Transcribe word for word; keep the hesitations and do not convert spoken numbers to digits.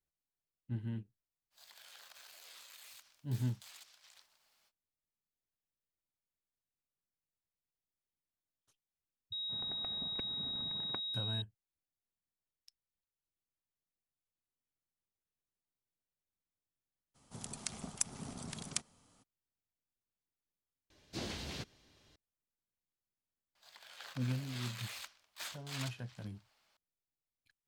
اهم. اهم. تمام. جميل جدًا. تمام ماشي يا كريم.